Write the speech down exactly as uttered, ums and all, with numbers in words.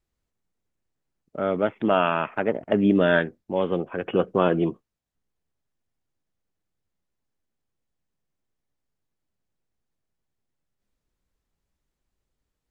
أه بسمع حاجات قديمة، يعني معظم الحاجات اللي بسمعها قديمة.